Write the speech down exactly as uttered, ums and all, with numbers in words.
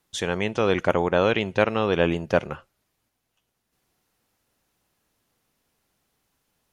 Funcionamiento del carburador interno de la linterna.